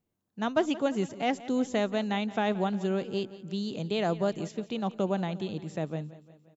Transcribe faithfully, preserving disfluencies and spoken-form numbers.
Number sequence is S two seven nine five one zero eight V and date of birth is fifteen October nineteen eighty-seven.